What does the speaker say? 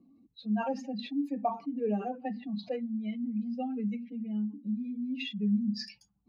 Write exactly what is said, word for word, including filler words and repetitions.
Son arrestation fait partie de la répression stalinienne visant les écrivains yiddish de Minsk.